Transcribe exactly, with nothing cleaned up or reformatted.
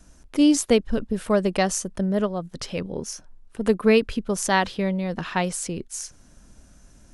These they put before the guests at the middle of the tables, for the great people sat here near the high seats.